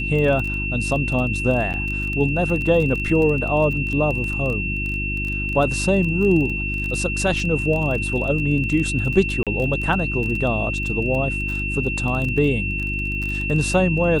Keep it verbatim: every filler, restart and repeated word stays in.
here and sometimes there, will never gain a pure and ardent love of home. By the same rule, a succession of wives will only induce an habitual or mechanical regard to the wife for the time being. In the same way,